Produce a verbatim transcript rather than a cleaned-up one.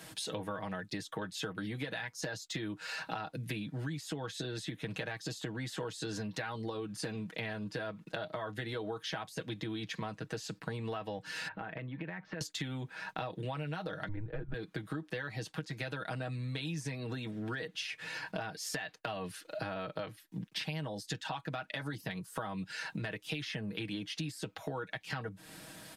over on our Discord server. You get access to uh, the resources. You can get access to resources and downloads and and uh, uh, our video workshops that we do each month at the Supreme level. Uh, and you get access to uh, one another. I mean, the, the group there has put together an amazingly rich uh, set of, uh, of channels to talk about everything from medication, A D H D support, accountability,